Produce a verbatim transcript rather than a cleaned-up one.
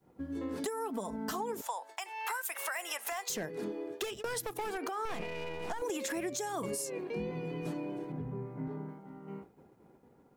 Durable, colorful, and perfect for any adventure. Get yours before they're gone. Only at Trader Joe's.